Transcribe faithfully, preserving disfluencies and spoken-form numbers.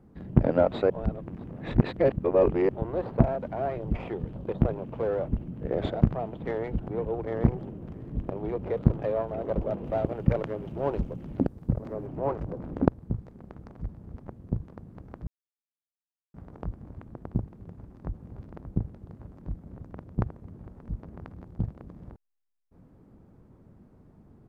And that's it. Scared about it. On this side, I am sure this thing will clear up. Yes, sir. I promised hearings, we'll hold hearings, and we'll catch some hell. And I got about five hundred telegrams this morning, but telegram this morning, but